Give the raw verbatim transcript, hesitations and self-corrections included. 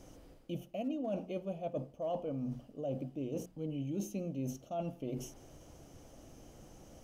If anyone ever have a problem like this when you're using these configs,